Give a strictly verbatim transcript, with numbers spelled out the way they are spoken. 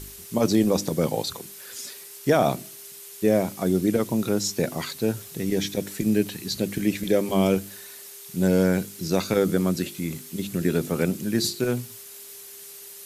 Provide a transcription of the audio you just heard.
Mal sehen, was dabei rauskommt. Ja, der Ayurveda-Kongress, der achte, der hier stattfindet, ist natürlich wieder mal eine Sache, wenn man sich die nicht nur die Referentenliste